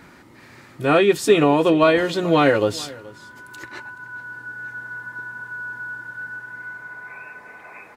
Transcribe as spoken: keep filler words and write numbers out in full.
Now you've seen all the wires in wireless.